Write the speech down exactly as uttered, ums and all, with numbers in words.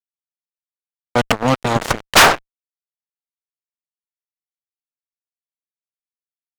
But what of it?